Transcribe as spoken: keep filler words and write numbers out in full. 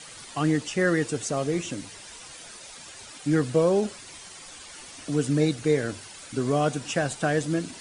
on your chariots of salvation. Your bow was made bare, the rods of chastisement